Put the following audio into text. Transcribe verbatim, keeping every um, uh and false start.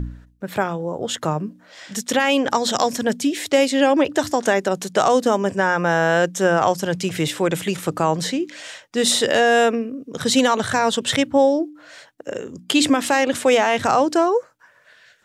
mevrouw Oskam. De trein als alternatief deze zomer. Ik dacht altijd dat de auto met name het uh, alternatief is voor de vliegvakantie. Dus um, gezien alle chaos op Schiphol, uh, kies maar veilig voor je eigen auto.